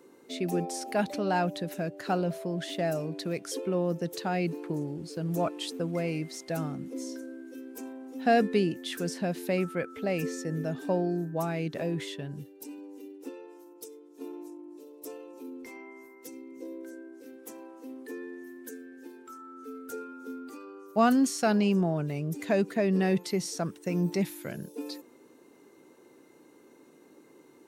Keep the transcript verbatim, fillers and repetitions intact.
She would scuttle out of her colourful shell to explore the tide pools and watch the waves dance. Her beach was her favourite place in the whole wide ocean. One sunny morning, Coco noticed something different.